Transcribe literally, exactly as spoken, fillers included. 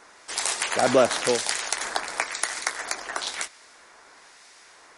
God bless, Cole.